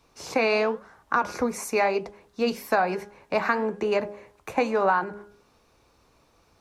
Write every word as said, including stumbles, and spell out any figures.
Llew, arllwysiad, ieithoedd, ehangdir, ceulan.